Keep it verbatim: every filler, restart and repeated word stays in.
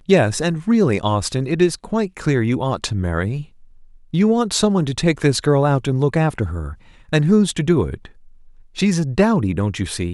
Yes, and really, Austin, it is quite clear you ought to marry. You want someone to take this girl out and look after her, and who's to do it? She's a dowdy, don't you see?